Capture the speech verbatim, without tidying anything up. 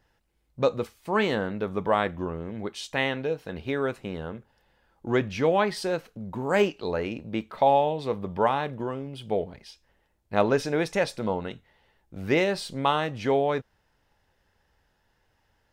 But the friend of the bridegroom, which standeth and heareth him, rejoiceth greatly because of the bridegroom's voice. Now listen to his testimony. This my joy